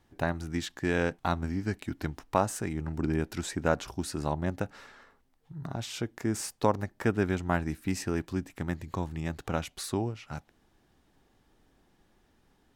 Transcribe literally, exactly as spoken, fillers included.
Times diz que, à medida que o tempo passa e o número de atrocidades russas aumenta, acha que se torna cada vez mais difícil e politicamente inconveniente para as pessoas